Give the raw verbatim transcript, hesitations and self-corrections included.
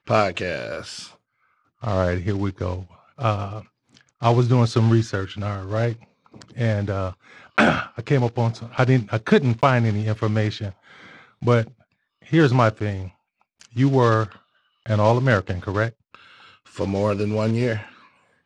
podcast. All right, here we go. Uh, I was doing some research now, right? And uh, I came up on some, I didn't, I couldn't find any information, but here's my thing. You were an All-American, correct? For more than one year.